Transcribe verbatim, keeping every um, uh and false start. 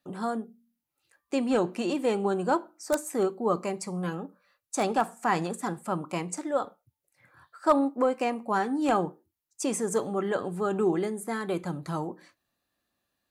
hơn. Tìm hiểu kỹ về nguồn gốc, xuất xứ của kem chống nắng, tránh gặp phải những sản phẩm kém chất lượng. Không bôi kem quá nhiều, chỉ sử dụng một lượng vừa đủ lên da để thẩm thấu,